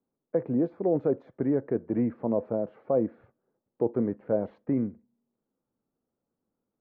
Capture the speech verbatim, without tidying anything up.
Ek lees vir ons uit Spreuke drie vanaf vers vyf tot en met vers tien.